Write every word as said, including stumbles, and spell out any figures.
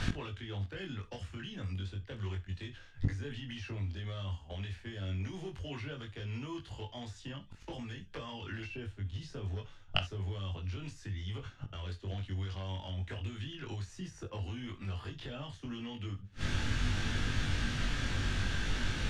pour la clientèle orpheline de cette table réputée. Xavier Bichon démarre en effet un nouveau projet avec un autre ancien formé par le chef Guy Savoie, à savoir John Selive, un restaurant qui ouvrira en cœur de ville au six rue Ricard sous le nom de